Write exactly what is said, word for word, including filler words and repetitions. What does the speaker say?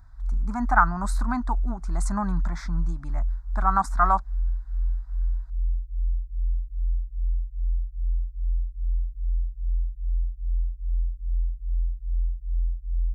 diventeranno uno strumento utile, se non imprescindibile, per la nostra lotta.